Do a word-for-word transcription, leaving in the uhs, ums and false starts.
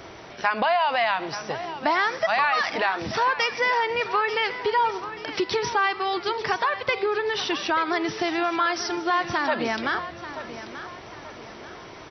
Sen bayağı beğenmişsin. Beğendim bayağı ama etkilenmişsin. Sadece hani böyle biraz fikir sahibi olduğum kadar bir de görünüşü şu an hani seviyorum aşığım zaten Tabii diyemem. Ki.